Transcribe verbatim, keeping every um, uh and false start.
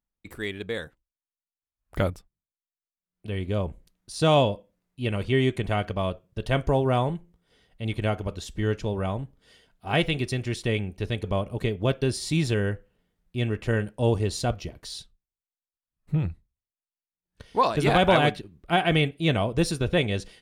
He created a bear. Gods. There you go. So, you know, here you can talk about the temporal realm and you can talk about the spiritual realm. I think it's interesting to think about, okay, what does Caesar in return owe his subjects? Hmm. Well, yeah, the Bible I, would... act, I, I mean, you know, this is the thing is